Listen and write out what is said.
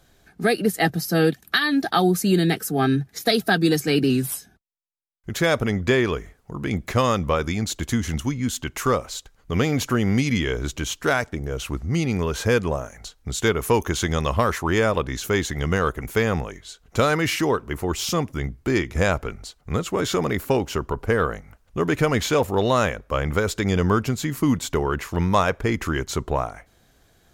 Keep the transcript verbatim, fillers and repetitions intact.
rate this episode, and I will see you in the next one. Stay fabulous, ladies. It's happening daily. We're being conned by the institutions we used to trust. The mainstream media is distracting us with meaningless headlines instead of focusing on the harsh realities facing American families. Time is short before something big happens, and that's why so many folks are preparing. They're becoming self-reliant by investing in emergency food storage from My Patriot Supply.